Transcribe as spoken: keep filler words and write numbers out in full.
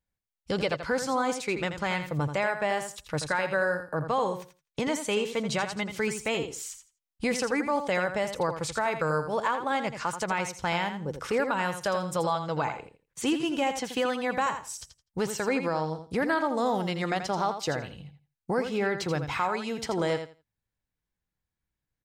You'll get a personalized treatment plan from a therapist, prescriber, or both in a safe and judgment-free space. Your Cerebral therapist or prescriber will outline a customized plan with clear milestones along the way, so you can get to feeling your best. With Cerebral, you're not alone in your mental health journey. We're here to empower you to live